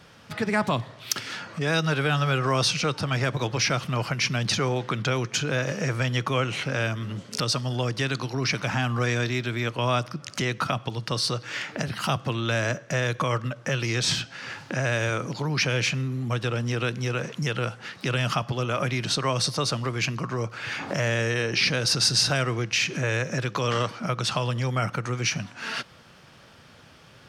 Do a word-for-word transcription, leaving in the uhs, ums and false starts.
Cyd i gabel? Ie, na dy fewn am yr rhosod, mae heb gobl siach noch yn sy'n trog yn dawt e fe'n gol. Das am yn loediad y gwrwys ag y hanrau ar i'r fi gwaad deg capel o das er capel Gordon Elliot. Gwrwys a sy'n mae dyr nir ein capel ar i'r rhosod, das am rhywys yn gwrw sias y Sarwyd er y gor agos Holland Newmarket rhywys yn.